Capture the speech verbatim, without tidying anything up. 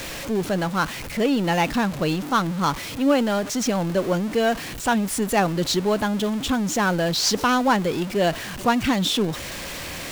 部分的话，可以呢来看回放哈，因为呢之前我们的文哥上一次在我们的直播当中创下了十八万的一个观看数。